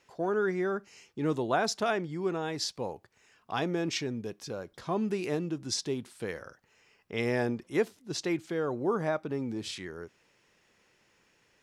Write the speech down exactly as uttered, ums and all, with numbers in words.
corner here. You know, the last time you and I spoke, I mentioned that uh, come the end of the state fair, and if the state fair were happening this year,